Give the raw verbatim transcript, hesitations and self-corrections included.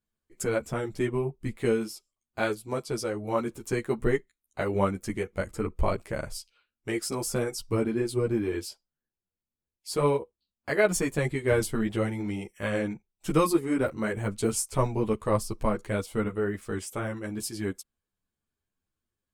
to that timetable, because as much as I wanted to take a break, I wanted to get back to the podcast. Makes no sense, but it is what it is. So I got to say thank you guys for rejoining me. And to those of you that might have just stumbled across the podcast for the very first time, and this is your